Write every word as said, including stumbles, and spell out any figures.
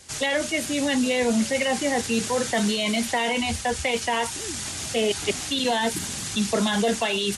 Claro que sí, Juan Diego. Muchas gracias a ti por también estar en estas fechas eh, festivas informando al país